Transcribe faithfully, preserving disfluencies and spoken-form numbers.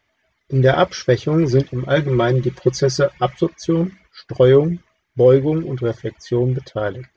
In der Abschwächung sind im Allgemeinen die Prozesse Absorption, Streuung, Beugung und Reflexion beteiligt.